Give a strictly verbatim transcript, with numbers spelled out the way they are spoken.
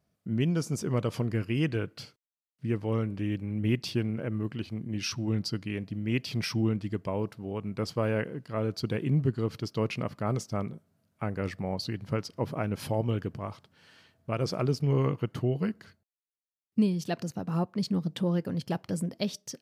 mindestens immer davon geredet, wir wollen den Mädchen ermöglichen, in die Schulen zu gehen, die Mädchenschulen, die gebaut wurden. Das war ja geradezu der Inbegriff des deutschen Afghanistan-Engagements, jedenfalls auf eine Formel gebracht. War das alles nur Rhetorik? Nee, ich glaube, das war überhaupt nicht nur Rhetorik und ich glaube, da sind echt